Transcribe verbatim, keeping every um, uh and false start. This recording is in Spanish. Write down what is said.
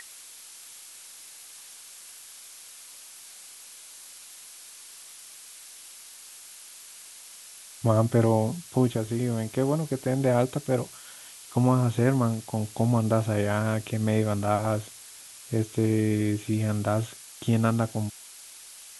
Man, pero pucha, sí, man, qué bueno que estén de alta, pero ¿cómo vas a hacer, man? ¿Con cómo andas allá? ¿Qué medio andas? Este, si andas, ¿quién anda con?